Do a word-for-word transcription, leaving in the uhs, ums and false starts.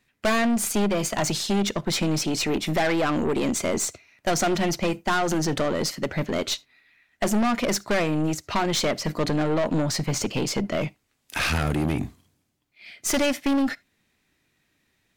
Brands see this as a huge opportunity to reach very young audiences. They'll sometimes pay thousands of dollars for the privilege. As the market has grown, these partnerships have gotten a lot more sophisticated, though. How do you mean? So they've been